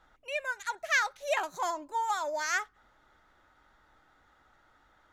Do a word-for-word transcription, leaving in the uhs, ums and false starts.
นี่มึงเอาเท้าเขี่ยของกูเหรอวะ